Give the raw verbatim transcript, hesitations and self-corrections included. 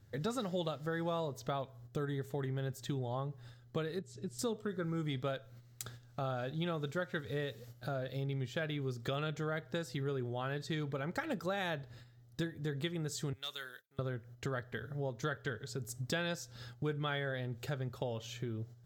It doesn't hold up very well. It's about thirty or forty minutes too long, but it's it's still a pretty good movie. But uh, you know, the director of It, uh, Andy Muschietti, was gonna direct this. He really wanted to, but I'm kind of glad they're they're giving this to another another director. Well, directors. It's Dennis Widmeyer and Kevin Kolsch, who